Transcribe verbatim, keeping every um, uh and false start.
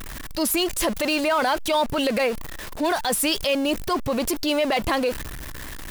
ਤੁਸੀਂ ਛੱਤਰੀ ਲਿਆਉਣਾ ਕਿਉਂ ਭੁੱਲ ਗਏ? ਹੁਣ ਅਸੀਂ ਇੰਨੀ ਧੁੱਪ ਵਿੱਚ ਕਿਵੇਂ ਬੈਠਾਂਗੇ?